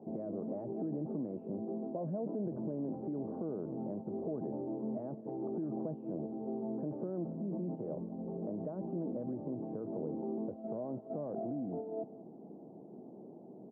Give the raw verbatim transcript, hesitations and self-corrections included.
gather accurate information while helping the claimant feel heard and supported, ask clear questions, confirm key details, and document everything carefully. A strong start leads